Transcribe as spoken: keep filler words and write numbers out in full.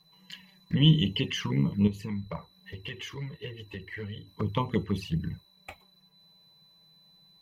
Lui et Ketchum ne s'aiment pas, et Ketchum évite Curry autant que possible.